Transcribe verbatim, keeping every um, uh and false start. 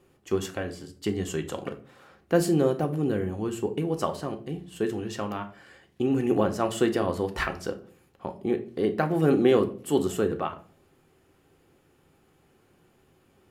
就会开始渐渐水肿了。但是呢，大部分的人会说，哎，我早上哎水肿就消啦，因为你晚上睡觉的时候躺着，好，因为哎大部分没有坐着睡的吧？